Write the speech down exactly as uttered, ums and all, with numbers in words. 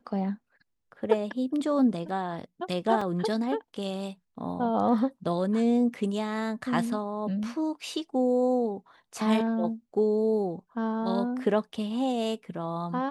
거야. "그래 힘 좋은 내가 내가 운전할게. 어 어. 너는 그냥 음 가서 음. 푹 쉬고 잘 아. 먹고 어 아. 그렇게 해 그럼." 아